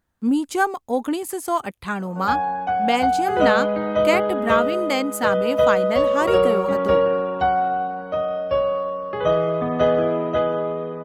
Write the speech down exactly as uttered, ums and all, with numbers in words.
મીચમ ઓગણીસસો અઠ્ઠાણુંમાં બેલ્જિયમના કેટબાવ્રીન્ડેન સામે ફાઇનલ હારી ગયો હતો.